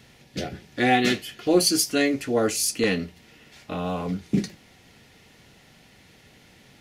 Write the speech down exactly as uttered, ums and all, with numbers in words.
Yeah, and it's closest thing to our skin. Um,